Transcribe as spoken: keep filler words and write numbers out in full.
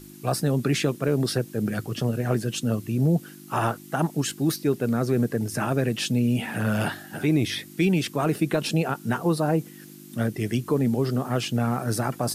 vlastne on prišiel prvého septembra ako člen realizačného tímu a tam už spustil ten, nazvieme ten záverečný uh, finish. finish kvalifikačný a naozaj tie výkony možno až na zápas